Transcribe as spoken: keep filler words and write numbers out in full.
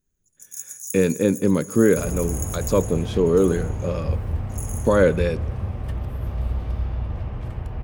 And and in my career, I know I talked on the show earlier, uh, prior that